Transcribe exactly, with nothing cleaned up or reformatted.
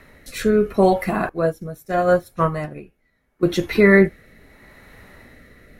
true polecat was Mustela stroneri, which appeared